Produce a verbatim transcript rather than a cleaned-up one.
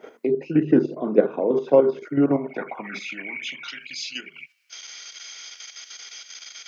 etliches an der Haushaltsführung der Kommission zu kritisieren.